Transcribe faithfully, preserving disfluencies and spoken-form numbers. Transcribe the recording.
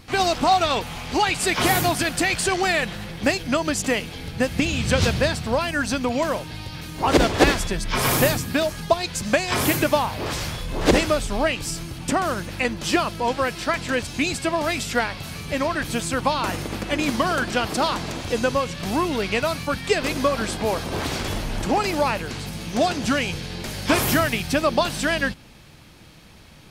Villopoto lights the candles and takes a win. Make no mistake that these are the best riders in the world on the fastest, best-built bikes man can devise. They must race, turn, and jump over a treacherous beast of a racetrack in order to survive and emerge on top in the most grueling and unforgiving motorsport. twenty riders, one dream, the journey to the Monster Energy.